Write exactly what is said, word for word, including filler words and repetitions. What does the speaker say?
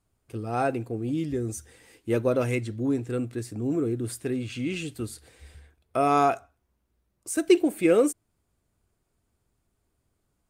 McLaren, com Williams, e agora a Red Bull entrando para esse número aí dos três dígitos. Uh, você tem confiança